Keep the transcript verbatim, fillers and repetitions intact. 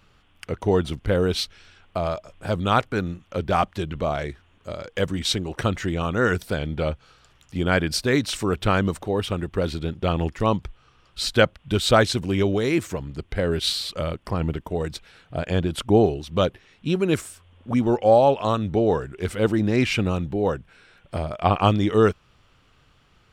Accords of Paris uh, have not been adopted by uh, every single country on earth, and uh, the United States, for a time, of course, under President Donald Trump, stepped decisively away from the Paris uh, Climate Accords uh, and its goals. But even if we were all on board, if every nation on board uh, on the earth